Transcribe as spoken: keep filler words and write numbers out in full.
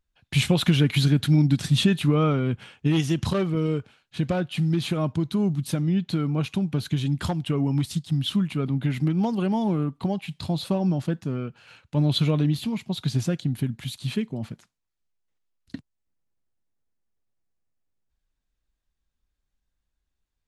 Puis je pense que j'accuserais tout le monde de tricher, tu vois. euh, et les épreuves, euh, je sais pas, tu me mets sur un poteau, au bout de cinq minutes, euh, moi je tombe parce que j'ai une crampe, tu vois, ou un moustique qui me saoule, tu vois. Donc euh, je me demande vraiment euh, comment tu te transformes, en fait, euh, pendant ce genre d'émission. Je pense que c'est ça qui me fait le plus kiffer, quoi, en fait.